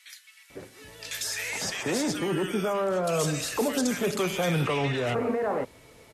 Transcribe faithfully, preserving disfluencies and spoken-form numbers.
Sí, sí, this is our, um, ¿cómo se dice first time en Colombia? Primera vez.